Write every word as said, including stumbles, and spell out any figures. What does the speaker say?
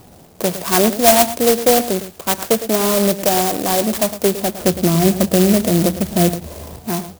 das Handwerkliche, das Praxisnahe mit der Leidenschaft, die ich habe fürs Malen verbindet. Und das ist halt ja,